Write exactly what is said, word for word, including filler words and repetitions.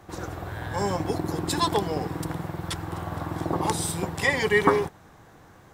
うん、僕こっちだと思う。あ、すっげえ揺れる。